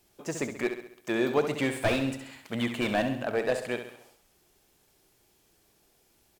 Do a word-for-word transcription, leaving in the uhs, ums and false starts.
What does the group do? What did you find when you came in about this group?